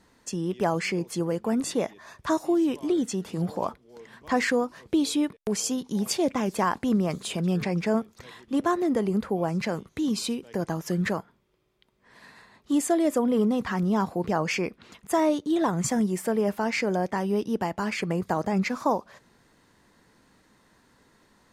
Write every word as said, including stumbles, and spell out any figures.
吉表示极为关切，他呼吁立即停火。他说必须不惜一切代价避免全面战争，黎巴嫩的领土完整必须得到尊重。以色列总理内塔尼亚胡表示，在伊朗向以色列发射了大约一百八十枚导弹之后，